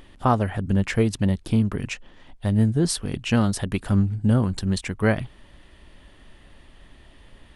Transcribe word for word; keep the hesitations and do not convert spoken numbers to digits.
Father had been a tradesman at Cambridge, and in this way Jones had become known to Mister Grey.